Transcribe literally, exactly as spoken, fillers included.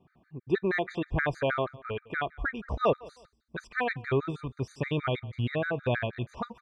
Didn't actually pass out, but got pretty close. This kind of goes with the same idea that it's hopeful